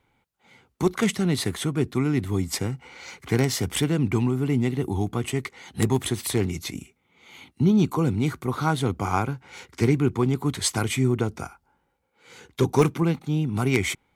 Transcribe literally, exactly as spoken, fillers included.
Pod kaštany se k sobě tulili dvojice, které se předem domluvili někde u houpaček nebo před střelnicí. Nyní kolem nich procházel pár, který byl poněkud staršího data. To korpulentní Marie